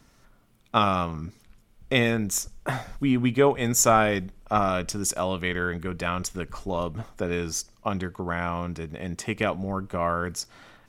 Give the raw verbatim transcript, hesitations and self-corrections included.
Um, and we we go inside uh, to this elevator and go down to the club that is underground and, and take out more guards.